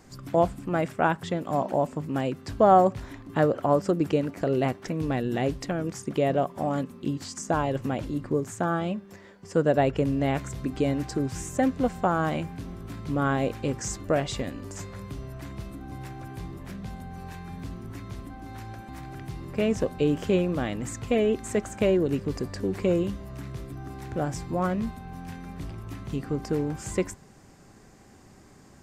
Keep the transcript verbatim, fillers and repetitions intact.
off my fraction or off of my twelve, I would also begin collecting my like terms together on each side of my equal sign so that I can next begin to simplify my expressions. Okay, so eight k minus k, six k will equal to two k plus one equal to six.